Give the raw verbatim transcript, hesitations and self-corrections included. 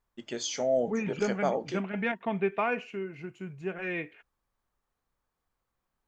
des questions, tu Oui, les j'aimerais prépares, ok? j'aimerais bien qu'en détail, je, je te dirais